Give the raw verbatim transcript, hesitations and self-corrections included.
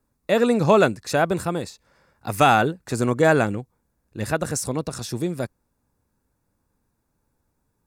ארלינג הולנד, כשהיה בן חמש. אבל, כשזה נוגע לנו, לאחד החסכונות החשובים וה...